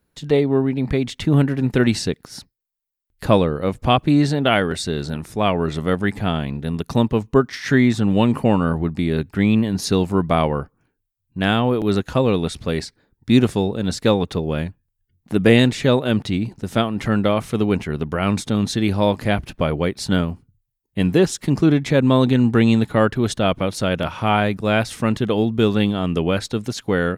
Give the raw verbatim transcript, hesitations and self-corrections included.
Today we're reading page two hundred thirty-six. Color of poppies and irises and flowers of every kind, and the clump of birch trees in one corner would be a green and silver bower. Now it was a colorless place, beautiful in a skeletal way. The band shell empty, the fountain turned off for the winter, the brownstone city hall capped by white snow. And this, concluded Chad Mulligan, bringing the car to a stop outside a high, glass-fronted old building on the west of the square,